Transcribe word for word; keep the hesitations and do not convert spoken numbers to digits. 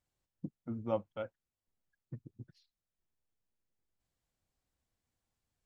بالظبط.